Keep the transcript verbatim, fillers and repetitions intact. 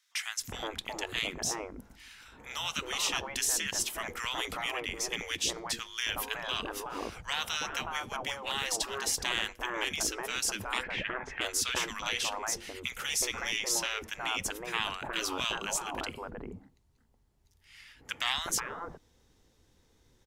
transformed into aims, nor that we should desist from growing communities in which to live and love, rather that we would be wise to understand that many subversive actions and social relations increasingly serve the needs of power as well as liberty. The balance